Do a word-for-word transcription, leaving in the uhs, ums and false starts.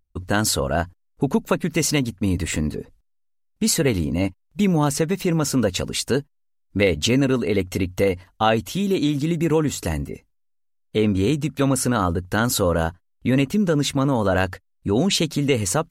sonra hukuk fakültesine gitmeyi düşündü. Bir süreliğine bir muhasebe firmasında çalıştı ve General Electric'te I T ile ilgili bir rol üstlendi. M B A diplomasını aldıktan sonra yönetim danışmanı olarak yoğun şekilde hesap